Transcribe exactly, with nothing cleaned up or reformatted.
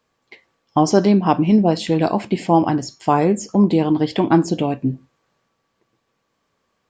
Außerdem haben Hinweisschilder oft die Form eines Pfeils, um deren Richtung anzudeuten.